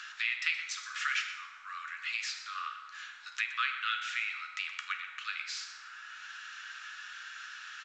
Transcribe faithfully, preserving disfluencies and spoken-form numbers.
They had taken some refreshment on the road and hastened on, that they might not fail at the appointed place.